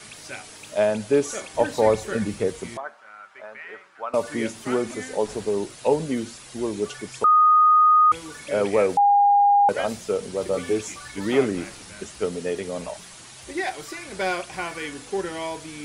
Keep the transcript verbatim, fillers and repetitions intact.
And this, of course, indicates a bug. And if one of these tools is also the only tool which could solve uh, well, I'm uncertain whether this really is terminating or not. But yeah, I was saying about how they recorded all the